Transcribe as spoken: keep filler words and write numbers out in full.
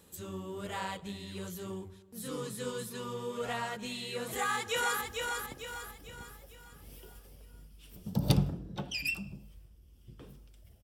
Zoo Radio Zoo, Zoo Zoo Zoo Radio Radio Radio Radio.